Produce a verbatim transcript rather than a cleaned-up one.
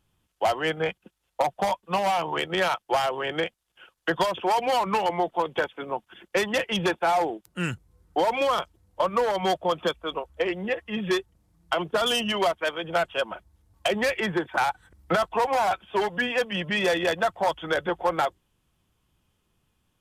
wa win oko no one win ya wa win because one more no more contest no enye easy tawo mm one more or no more contest no enye easy. I'm telling you as a regional chairman enye easy sa na kroma so bi e bibi ya ya nya court na de kona